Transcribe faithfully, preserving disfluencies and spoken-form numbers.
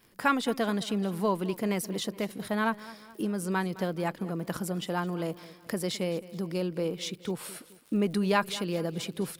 כמה שיותר אנשים לבוא ולהיכנס ולשתף וכן הלאה, עם הזמן יותר דייקנו גם את החזון שלנו לכזה שדוגל בשיתוף מדויק של ידע, בשיתוף